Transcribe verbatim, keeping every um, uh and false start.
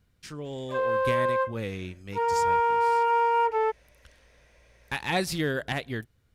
natural, organic way make disciples. As you're at your